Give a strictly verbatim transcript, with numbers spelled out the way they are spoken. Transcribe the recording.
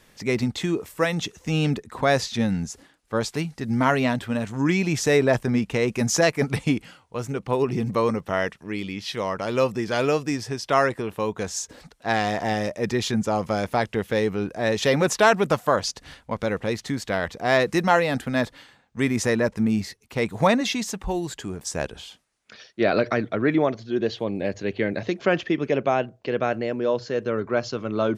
Investigating two French-themed questions. Firstly, did Marie Antoinette really say "let them eat cake"? And secondly, was Napoleon Bonaparte really short? I love these. I love these historical focus uh, uh, editions of uh, Fact or Fable. Uh, Shane, we'll start with the first. What better place to start? Uh, did Marie Antoinette really say "let them eat cake"? When is she supposed to have said it? Yeah, like I, I really wanted to do this one uh, today, Kieran. I think French people get a bad get a bad name. We all say they're aggressive and loud